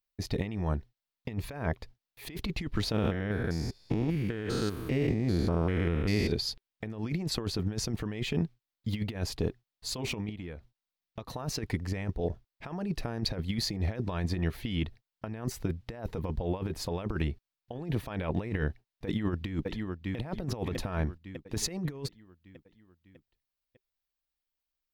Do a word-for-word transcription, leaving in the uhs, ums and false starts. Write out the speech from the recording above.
to anyone. In fact, fifty-two percent is, and the leading source of misinformation, you guessed it, social media. A classic example, how many times have you seen headlines in your feed announce the death of a beloved celebrity, only to find out later that you were duped? That you were duped. It happens all the time. The same goes